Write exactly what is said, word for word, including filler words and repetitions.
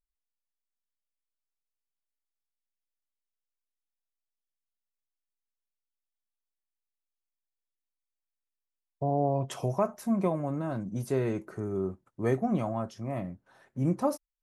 어, 저 같은 경우는 이제 그 외국 영화 중에